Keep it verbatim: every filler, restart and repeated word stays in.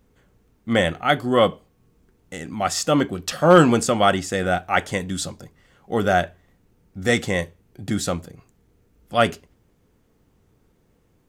Man, I grew up and my stomach would turn when somebody say that I can't do something or that they can't do something. Like,